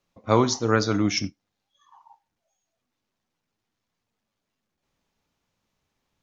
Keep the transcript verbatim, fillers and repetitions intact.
Oppose the resolution.